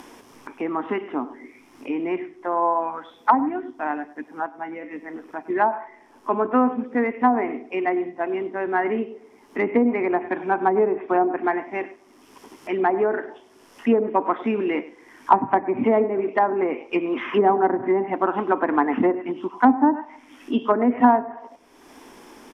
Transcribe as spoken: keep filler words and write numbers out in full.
que hemos hecho en estos años para las personas mayores de nuestra ciudad. Como todos ustedes saben, el Ayuntamiento de Madrid pretende que las personas mayores puedan permanecer el mayor tiempo posible hasta que sea inevitable en ir a una residencia, por ejemplo, permanecer en sus casas, y con esas